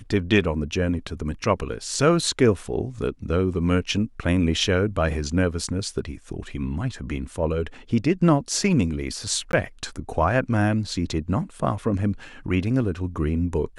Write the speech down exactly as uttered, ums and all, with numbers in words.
detective did on the journey to the metropolis, so skilful that though the merchant plainly showed by his nervousness that he thought he might have been followed, he did not seemingly suspect the quiet man seated not far from him reading a little green book.